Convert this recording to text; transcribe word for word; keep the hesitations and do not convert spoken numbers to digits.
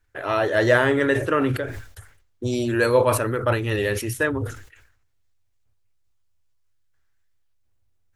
a- allá en electrónica y luego pasarme para ingeniería del sistema.